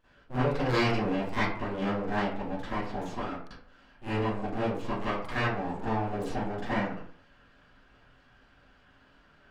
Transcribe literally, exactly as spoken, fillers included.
Molto meglio fatto gli andati di casa fatta, e l'evidenza del cavo dove sono cavo.